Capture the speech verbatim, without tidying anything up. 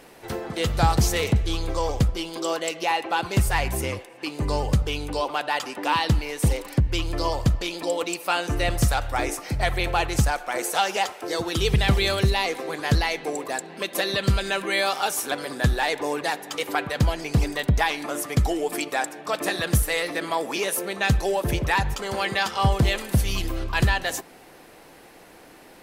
The talk say, bingo, bingo, the girl pa me side say, bingo, bingo, my daddy call me say, bingo, bingo, the fans them surprise, everybody surprised. Oh yeah, yeah, we live in a real life, when I lie about that. Me tell them I'm a real hustler, me no lie about that. If I the money in the diamonds, me go for that. Go tell them sell them a waste, me not go for that. Me wonder how them feel, another